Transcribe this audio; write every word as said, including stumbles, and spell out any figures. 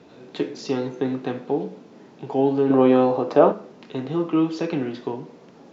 Chek Sian Tng Temple Golden Royal Hotel and Hillgrove Secondary School